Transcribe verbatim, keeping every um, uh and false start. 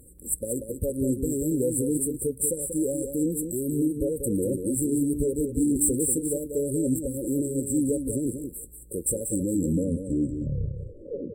Despite the public ban, residents of Coxsackie, Athens, and New Baltimore recently reported being solicited out their homes by N R G representatives. Coxsackie Mayor Mark